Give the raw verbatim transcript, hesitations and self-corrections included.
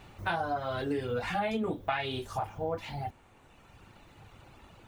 เอ่อหรือให้หนูไปขอโทษแทน